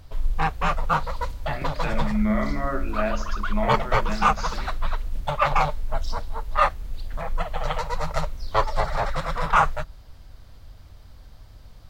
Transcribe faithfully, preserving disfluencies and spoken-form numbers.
And the murmur lasted longer than the sing.